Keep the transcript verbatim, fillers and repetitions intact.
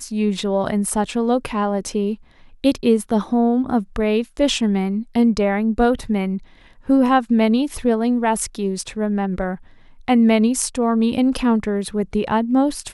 usual in such a locality. It is the home of brave fishermen and daring boatmen who have many thrilling rescues to remember, and many stormy encounters with the utmost